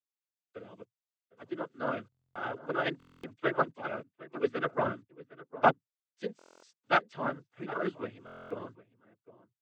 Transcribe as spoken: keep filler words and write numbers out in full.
Since that time, who knows where he may have gone.